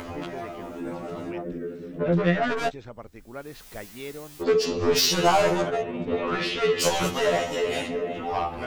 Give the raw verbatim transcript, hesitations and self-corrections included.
Este de que no tenemos momento. Las coches a particulares cayeron.